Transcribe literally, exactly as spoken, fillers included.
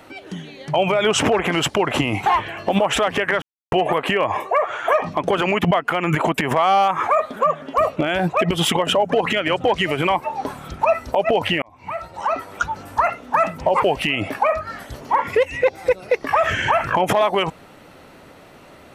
Vamos ver ali os porquinhos, os porquinhos. Vou mostrar aqui aqueles porcos aqui, ó. Uma coisa muito bacana de cultivar, né? Tem pessoas que gostam. Olha o porquinho ali, olha o porquinho fazendo, ó. Olha o porquinho, ó. Olha o porquinho. Vamos falar com ele.